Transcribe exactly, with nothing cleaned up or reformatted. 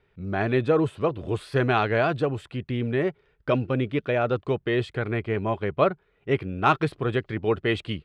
Manager اس وقت غصے میں آ گیا جب اس کی ٹیم نے کمپنی کی قیادت کو پیش کرنے کے موقع پر ایک ناقص پروجیکٹ رپورٹ پیش کی۔